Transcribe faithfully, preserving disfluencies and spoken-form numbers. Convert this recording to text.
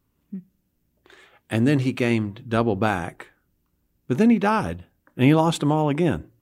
Hmm. And then he gained double back, but then he died, and he lost them all again.